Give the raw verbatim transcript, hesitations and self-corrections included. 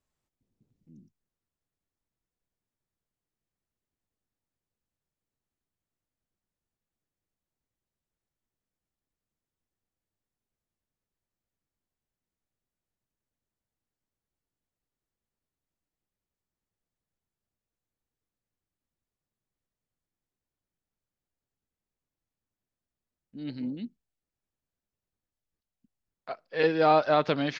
Uhum. Ela, ela também